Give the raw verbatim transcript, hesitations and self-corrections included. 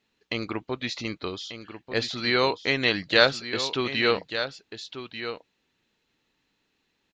en grupos distintos. En grupos Estudió distintos. en el Jazz Estudió Studio. En el Jazz Studio